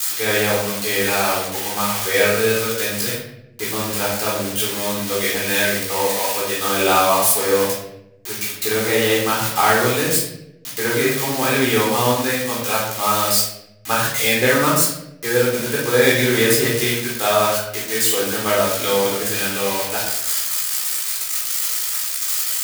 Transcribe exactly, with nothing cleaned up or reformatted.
que había uno que era un poco más verde de repente, que contrasta mucho con lo que es enero, todo rojo, lleno de lava, fuego. Creo que ahí hay más árboles. Creo que es como el bioma donde encontrás más, más endermans, que de repente te puede venir bien si es que disfrutabas que te suelten, ¿verdad? Lo, lo que serían los, las